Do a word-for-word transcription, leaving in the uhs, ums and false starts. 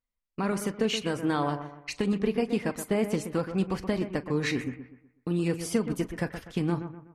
Маруся точно знала, что ни при каких обстоятельствах не повторит такую жизнь. У нее все будет как в кино.